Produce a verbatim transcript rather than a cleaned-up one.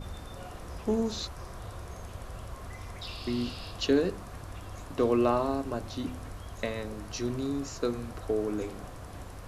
Who's Richard, Dollah Majid and Junie Sng Poh Leng.